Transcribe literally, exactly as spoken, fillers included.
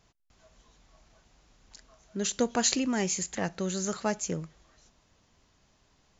ну что пошли моя сестра ты уже захватил